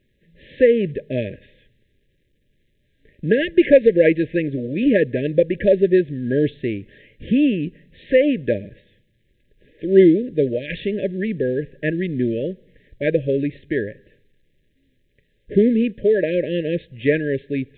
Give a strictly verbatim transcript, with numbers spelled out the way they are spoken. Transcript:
saved us. Not because of righteous things we had done, but because of His mercy. He saved us through the washing of rebirth and renewal by the Holy Spirit, whom He poured out on us generously